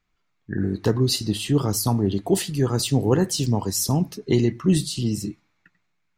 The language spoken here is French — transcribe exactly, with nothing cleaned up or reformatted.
Le tableau ci-dessus rassemble les configurations relativement récentes et les plus utilisées.